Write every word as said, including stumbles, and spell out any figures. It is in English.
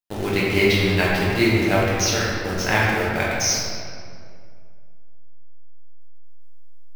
would engage in an activity without concern for its after effects.